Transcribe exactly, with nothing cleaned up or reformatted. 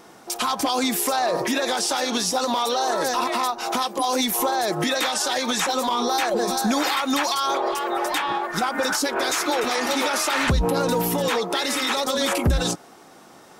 Hop out, he flat. Beat, I got shot, he was yelling my legs. Hop, hop out, he flat. Beat, I got shot, he was yelling my legs. New I, new I. Y'all better check that score. Like, he got shot, he went down on the floor. Thought he stayed under me, kicked out his.